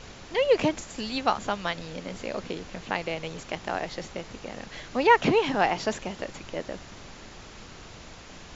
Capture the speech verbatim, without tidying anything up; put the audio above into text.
No, you can just leave out some money and then say, okay, you can fly there, and then you scatter our ashes there together. Oh yeah, can we have our ashes scattered together?